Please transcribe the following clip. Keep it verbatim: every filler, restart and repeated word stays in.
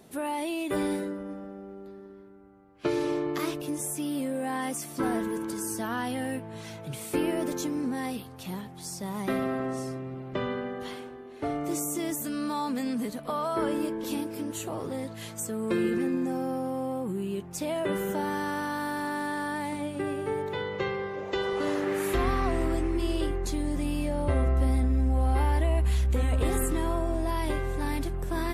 brighten. I can see your eyes flood with desire and fear that you might capsize. This is the moment that, oh, you can't control it. So even though you're terrified, fall with me to the open water. There is no lifeline to climb.